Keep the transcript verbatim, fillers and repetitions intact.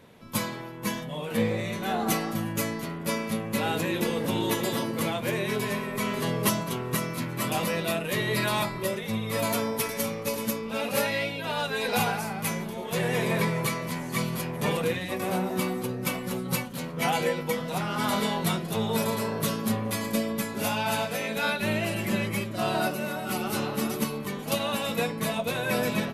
Morena, la de los dos claveles, la de la reina Floría, la reina de las mujeres. Morena, la del bordado manto, la de la alegre guitarra, la del clavel.